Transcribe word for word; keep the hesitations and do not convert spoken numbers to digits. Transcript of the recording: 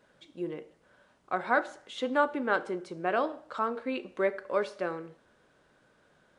unit. Our harps should not be mounted to metal, concrete, brick, or stone.